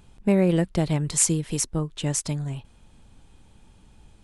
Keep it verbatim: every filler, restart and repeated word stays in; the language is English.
Mary looked at him to see if he spoke jestingly.